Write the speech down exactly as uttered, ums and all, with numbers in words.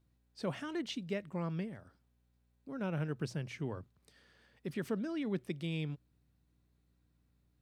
So how did she get Grand-Mère? We're not one hundred percent sure. If you're familiar with the game,